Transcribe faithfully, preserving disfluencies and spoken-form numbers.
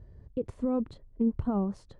It throbbed and passed.